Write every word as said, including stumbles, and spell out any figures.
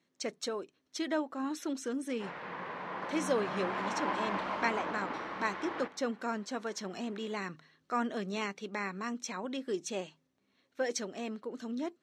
chật chội, chứ đâu có sung sướng gì. Thế rồi hiểu ý chồng em, bà lại bảo bà tiếp tục trông con cho vợ chồng em đi làm, còn ở nhà thì bà mang cháu đi gửi trẻ. Vợ chồng em cũng thống nhất